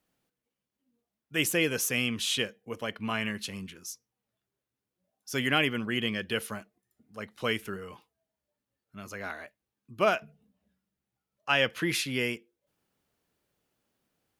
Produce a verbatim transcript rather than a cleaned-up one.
they say the same shit with like minor changes. So you're not even reading a different like playthrough. And I was like, all right. But I appreciate